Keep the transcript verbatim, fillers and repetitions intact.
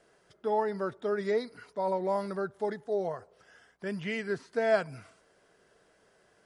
Story in verse thirty-eight. Follow along to verse forty-four. Then Jesus said,